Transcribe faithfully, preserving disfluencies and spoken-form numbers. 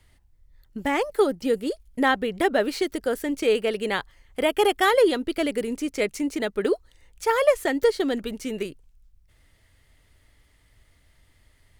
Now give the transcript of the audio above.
Bank ఉద్యోగి నా బిడ్డ భవిష్యత్తు కోసం చేయగలిగిన రకరకాల ఎంపికల గురించి చర్చించినప్పుడు చాలా సంతోషమనిపించింది.